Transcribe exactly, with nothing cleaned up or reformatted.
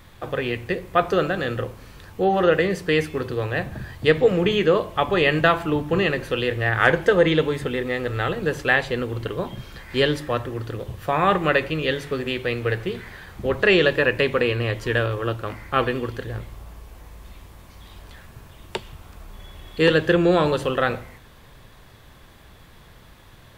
அப்புறம் எட்டு பத்து வந்தால் நின்றோம். ஒவ்வொரு தடையும் ஸ்பேஸ் கொடுத்துக்கோங்க. எப்போ முடியுதோ அப்போ எண்ட் ஆஃப் லூப்புன்னு எனக்கு சொல்லிடுங்க. அடுத்த வரியில் போய் சொல்லிடுங்கிறதுனால இந்த ஸ்லாஷ் என்ன கொடுத்துருக்கோம், எல்ஸ் பார்ட்டு கொடுத்துருக்கோம். ஃபார் மடக்கின் எல்ஸ் பகுதியை பயன்படுத்தி ஒற்றை இலக்க இரட்டைப்படை எண்ணை அச்சிட விளக்கம் அப்படின்னு கொடுத்துருக்காங்க. இதில் திரும்பவும் அவங்க சொல்கிறாங்க,